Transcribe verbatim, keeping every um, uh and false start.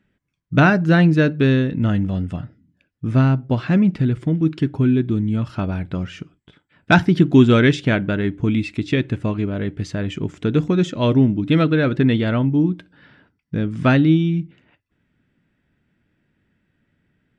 بعد زنگ زد به نه یک یک و با همین تلفن بود که کل دنیا خبردار شد. وقتی که گزارش کرد برای پلیس که چه اتفاقی برای پسرش افتاده، خودش آروم بود. یه مقداری البته نگران بود، ولی